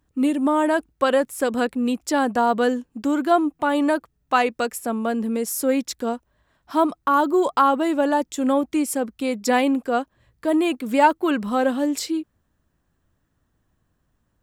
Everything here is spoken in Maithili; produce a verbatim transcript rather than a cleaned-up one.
निर्माणक परतसभक नीचाँ दाबल दुर्गम पानिक पाइपक सम्बन्धमे सोचि कऽ हम आगू आबयवला चुनौतीसभकेँ जानि कऽ कनेक व्याकुल भऽ रहल छी।